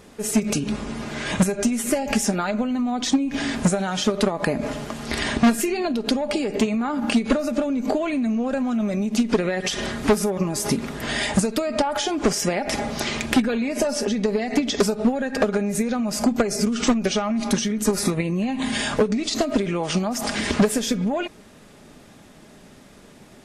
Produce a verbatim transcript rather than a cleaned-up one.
City. Za tiste, ki so najbolj nemočni, za naše otroke. Nasilje nad otroki je tema, ki pravzaprav nikoli ne moremo nameniti preveč pozornosti. Zato je takšen posvet, ki ga letos že devetič zapored organiziramo skupaj z Društvom državnih tožilcev Slovenije, odlična priložnost, da se še bolj